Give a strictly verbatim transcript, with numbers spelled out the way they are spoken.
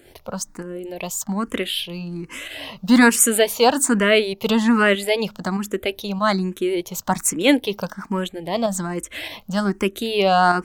Ты просто иной раз смотришь и берешься за сердце, да, и переживаешь за них, потому что такие маленькие эти спортсменки, как их можно, да, назвать, делают такие